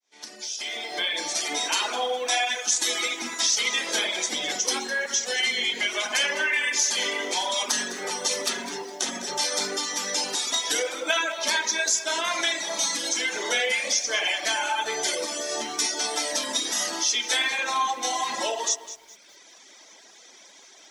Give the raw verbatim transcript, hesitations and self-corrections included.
She bends me, I don't have to speak. She defends me, a trucker dream. If I ever did see one, good luck catches me to the racetrack I did go. She bet on one horse.